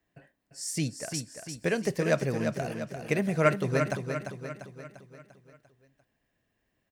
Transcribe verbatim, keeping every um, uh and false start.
citas. citas. Pero antes te voy a preguntar, ¿querés mejorar tus ventas?